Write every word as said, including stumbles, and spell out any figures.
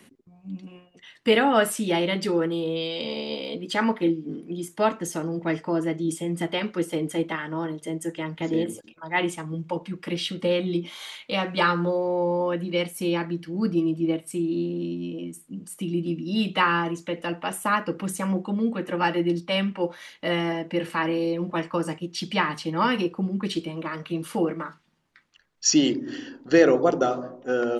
Mm, Però sì, hai ragione. Diciamo che gli sport sono un qualcosa di senza tempo e senza età, no? Nel senso che anche Sì, adesso, che magari siamo un po' più cresciutelli e abbiamo diverse abitudini, diversi s- stili di vita rispetto al passato, possiamo comunque trovare del tempo, eh, per fare un qualcosa che ci piace, no? E che comunque ci tenga anche in forma. sì, vero, guarda,